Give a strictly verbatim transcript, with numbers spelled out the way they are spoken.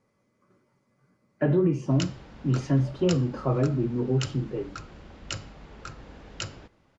Adolescent, il s'inspire du travail de Muro Shinpei.